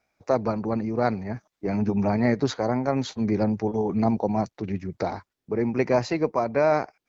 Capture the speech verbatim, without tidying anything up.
serta bantuan iuran ya, yang jumlahnya itu sekarang kan sembilan puluh enam koma tujuh juta. Berimplikasi kepada